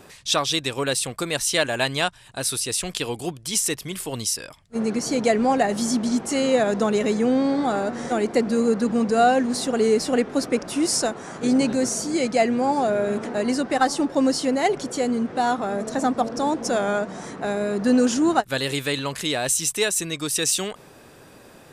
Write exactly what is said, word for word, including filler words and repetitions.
chargé des relations commerciales à l'A N I A, association qui regroupe dix-sept mille fournisseurs. Il négocie également la visibilité dans les rayons, dans les têtes de, de gondole ou sur les, sur les prospectus. Et il négocie également les opérations promotionnelles qui tiennent une part très importante de nos jours. Valérie Veil-Lancry a assisté à ces négociations.